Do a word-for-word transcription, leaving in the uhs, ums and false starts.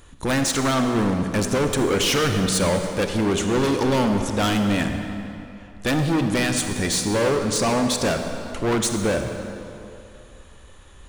glanced around the room as though to assure himself that he was really alone with the dying man. Then he advanced with a slow and solemn step towards the bed.